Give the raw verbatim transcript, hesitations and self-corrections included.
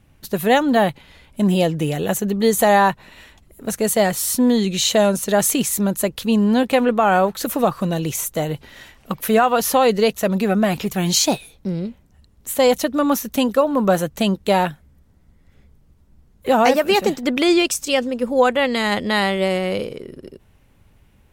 Det förändrar en hel del. Alltså det blir så här, vad ska jag säga, smygkönsrasism. Att så här, kvinnor kan väl bara också få vara journalister. Och för jag var, sa ju direkt så här, men gud vad märkligt var en tjej. Mm. Så jag tror att man måste tänka om och bara så här, tänka... Ja, jag, jag vet inte, det blir ju extremt mycket hårdare när... när